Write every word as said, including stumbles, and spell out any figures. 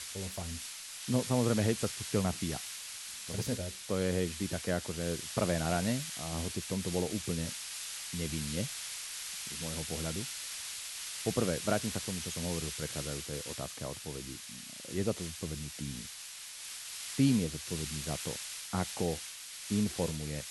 bolo fajn. No samozrejme, hejt sa spustil na Fia. Presne tak. To je hej, vždy také akože prvé na rane a hoci v tomto bolo úplne nevinne z môjho pohľadu. Poprvé, vrátim sa k tomu, čo som hovoril v predchádzajúcej otázke a odpovedi. Je za to zodpovedný tým. Tým je zodpovedný za to, ako informuje